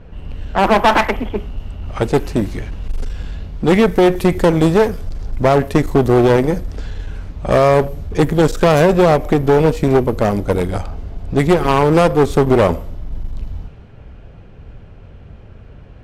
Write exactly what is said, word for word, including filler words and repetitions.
अच्छा ठीक है, देखिए पेट ठीक कर लीजिए, बाल ठीक खुद हो जाएंगे। आ, एक नुस्खा है जो आपके दोनों चीजों पर काम करेगा। देखिए आंवला दो सौ ग्राम,